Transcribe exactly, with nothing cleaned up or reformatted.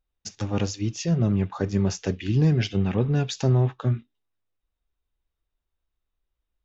Для развития нам необходима стабильная международная обстановка.